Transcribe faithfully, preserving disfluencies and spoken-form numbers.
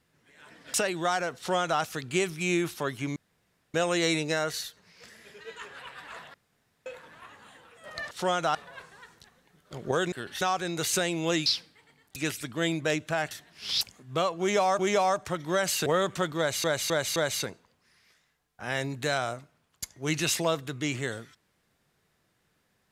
Say right up front, I forgive you for humiliating us. Front, I, we're not in the same league as the Green Bay Packers, but we are we are progressing. We're progressing, and uh, we just love to be here.